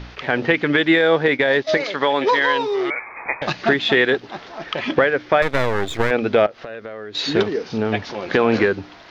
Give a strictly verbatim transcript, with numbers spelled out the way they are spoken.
I'm taking video. Hey guys, thanks for volunteering. Appreciate it. Right at five hours, right on the dot, five hours. So, you know, excellent. Feeling good.